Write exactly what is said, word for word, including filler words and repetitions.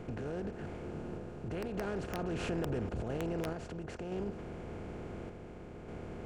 good. Danny Dimes probably shouldn't have been playing in last week's game.